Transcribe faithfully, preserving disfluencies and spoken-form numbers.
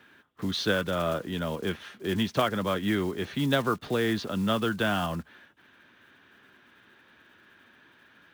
who said, uh, you know, if, and he's talking about you, if he never plays another down,